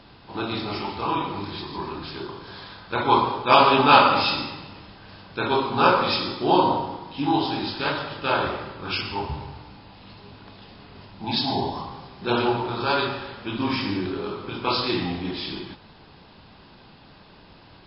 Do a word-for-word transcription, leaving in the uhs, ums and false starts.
Надеюсь, нашел второй внутрисотрудный исследователь. Так вот, там были надписи. Так вот, надписи он кинулся искать в Китае расшифровку. Не смог. Даже ему показали предыдущую, предпоследнюю версию.